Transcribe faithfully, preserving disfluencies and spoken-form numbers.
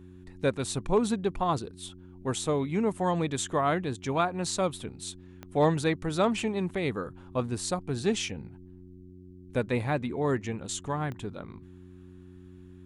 that the supposed deposits were so uniformly described as gelatinous substance forms a presumption in favor of the supposition that they had the origin ascribed to them.